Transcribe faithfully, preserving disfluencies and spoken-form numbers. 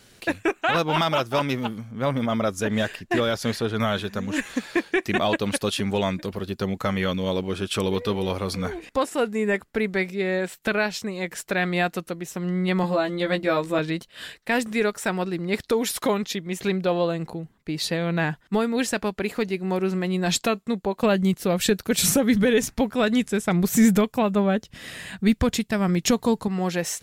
Lebo mám rád, veľmi, veľmi mám rád zemiaky. Ty, ja som myslel, že, no, že tam už tým autom stočím volanto proti tomu kamionu, alebo že čo, lebo to bolo hrozné. Posledný tak príbeh je strašný extrém. Ja toto by som nemohla, nevedela zažiť. Každý rok sa modlím, nech to už skončí, myslím dovolenku, píše ona. Môj muž sa po príchode k moru zmení na štátnu pokladnicu a všetko, čo sa vybere z pokladnice, sa musí zdokladovať. Vypočítava mi, čo koľko môže